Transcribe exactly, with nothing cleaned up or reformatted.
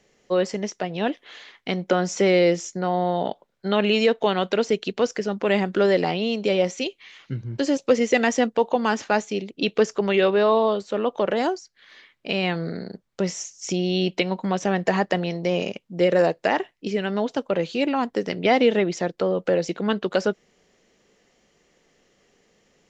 todo es en español, entonces no, no lidio con otros equipos que son, por ejemplo, de la India y así. Ujú. Entonces, pues sí se me hace un poco más fácil. Y pues como yo veo solo correos, em, pues sí tengo como esa ventaja también de, de redactar. Y si no me gusta corregirlo antes de enviar y revisar todo. Pero así como en tu caso